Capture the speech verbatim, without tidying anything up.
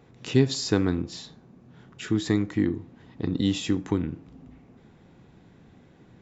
Keith Simmons Choo Seng Quee and Yee Siew Pun